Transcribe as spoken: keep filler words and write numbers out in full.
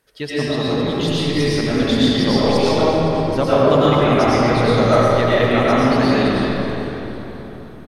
В тесном сотрудничестве с экономическим сообществом Западноафриканских государств и Африканским союзом.